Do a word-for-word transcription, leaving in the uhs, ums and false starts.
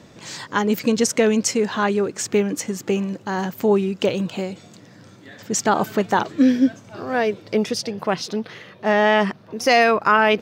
And if you can just go into how your experience has been uh, for you getting here. If we start off with that. Right, interesting question. Uh, so I